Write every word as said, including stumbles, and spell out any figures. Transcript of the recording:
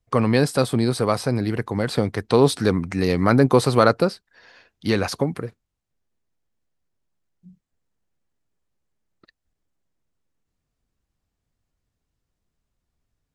economía de Estados Unidos se basa en el libre comercio, en que todos le, le manden cosas baratas y él las compre.